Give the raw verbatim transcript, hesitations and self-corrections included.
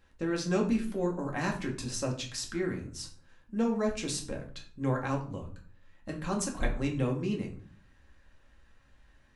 There is no before or after to such experience, no retrospect nor outlook, and consequently no meaning.